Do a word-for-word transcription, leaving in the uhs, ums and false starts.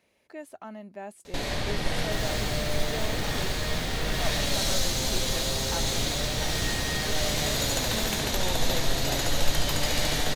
Focus on investing is so that we can still take summer vacations after